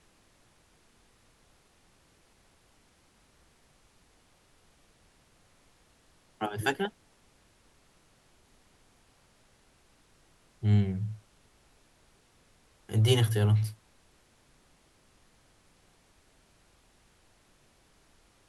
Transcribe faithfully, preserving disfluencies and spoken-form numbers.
رغم الفاكهة. امم اديني اختيارات.